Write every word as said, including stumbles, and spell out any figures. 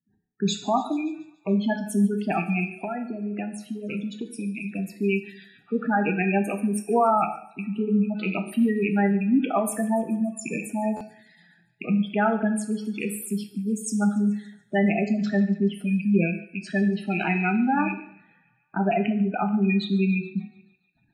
gesprochen. Und ich hatte zum Glück ja auch meinen Freund, der mir ganz viel Unterstützung und ganz viel Rückhalt und ein ganz offenes Ohr gegeben hat und auch viel meine Wut ausgehalten hat zu der Zeit. Und ich glaube, ganz wichtig ist, sich bewusst zu machen, deine Eltern trennen sich nicht von dir. Die trennen sich voneinander, aber Eltern sind auch nur Menschen wie